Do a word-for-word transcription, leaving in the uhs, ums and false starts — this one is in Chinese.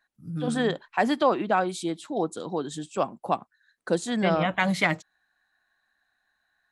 嗯、就是还是都有遇到一些挫折或者是状况，可是呢你要当下